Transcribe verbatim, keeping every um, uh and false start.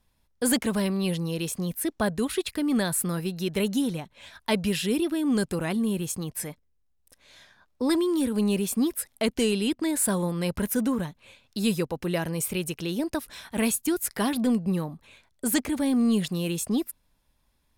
Закрываем нижние ресницы подушечками на основе гидрогеля. Обезжириваем натуральные ресницы. Ламинирование ресниц – это элитная салонная процедура. Ее популярность среди клиентов растет с каждым днем. Закрываем нижние ресницы